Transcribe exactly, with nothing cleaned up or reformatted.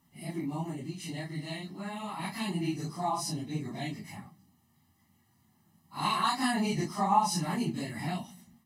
every moment of each and every day, well, I kind of need the cross and a bigger bank account. I, I kind of need the cross and I need better health.